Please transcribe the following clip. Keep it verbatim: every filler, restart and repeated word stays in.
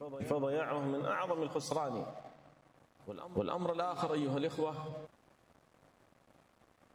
فضياعه من أعظم الخسران. والأمر الآخر أيها الإخوة